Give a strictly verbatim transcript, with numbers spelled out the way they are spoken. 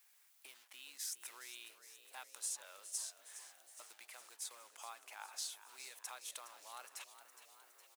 in these three episodes of the Become Good Soil podcast, we have touched on a lot of topics.